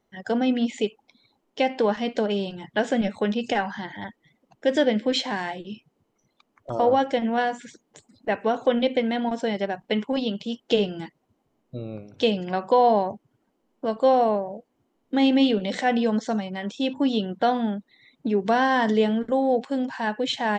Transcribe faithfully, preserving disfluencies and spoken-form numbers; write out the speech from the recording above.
นะก็ไม่มีสิทธิ์แก้ตัวให้ตัวเองอะแล้วส่วนใหญ่คนที่กล่าวหาก็จะเป็นผู้ชายเขาว่าอ่ากันว่าแบบว่าคนที่เป็นแม่มดส่วนใหญ่จะแบบเป็นผู้หญิงที่เก่งอะอืมเก่งแล้วก็แล้วก็ไม่ไม่อยู่ในค่านิยมสมัยนั้นที่ผู้หญิงต้องอยู่บ้านเลี้ยงลูกพึ่งพาผู้ชาย